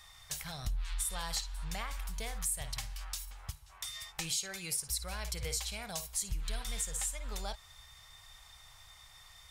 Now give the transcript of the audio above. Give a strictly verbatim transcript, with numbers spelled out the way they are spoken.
com slash Mac Dev Center. Be sure you subscribe to this channel so you don't miss a single episode.